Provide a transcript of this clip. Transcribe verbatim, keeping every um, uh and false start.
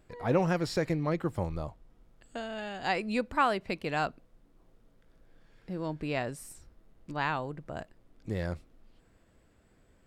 I don't have a second microphone, though. Uh, you'll probably pick it up. It won't be as loud, but... Yeah.